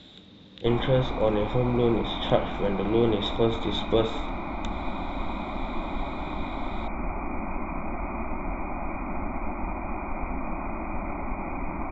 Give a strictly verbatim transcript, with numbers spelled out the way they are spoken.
Interest on a home loan is charged when the loan is first disbursed.